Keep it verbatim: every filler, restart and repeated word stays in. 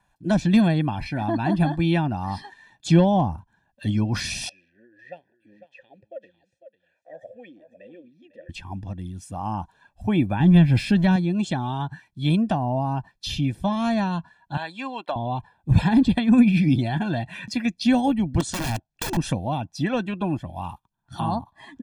那是另外一码事啊，完全不一样的啊。教啊，有使让，有强迫的意思，而会没有一点强迫的意思啊。会完全是施加影响啊、引导啊、启发呀、啊、诱导啊，完全用语言来。这个教就不是了，动手啊，急了就动手啊。好，